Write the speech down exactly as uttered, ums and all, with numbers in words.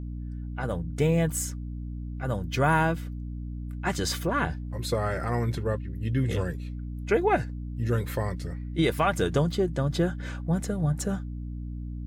I don't dance. I don't drive. I just fly. I'm sorry, I don't interrupt you. You do yeah. drink. Drink what? You drink Fanta. Yeah, Fanta. Don't you? Don't you? Wanta, wanta.